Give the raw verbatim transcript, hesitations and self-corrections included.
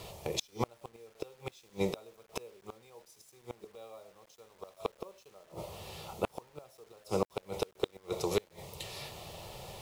שאם אנחנו נהיה יותר גמישים, נדע לוותר, אם לא נהיה אובססיביים לגבי הרעיונות שלנו וההחלטות שלנו, אנחנו יכולים לעשות לעצמנו חיים יותר קלים וטובים.